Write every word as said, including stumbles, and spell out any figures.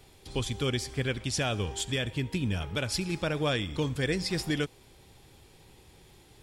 Expositores jerarquizados de Argentina, Brasil y Paraguay. Conferencias de los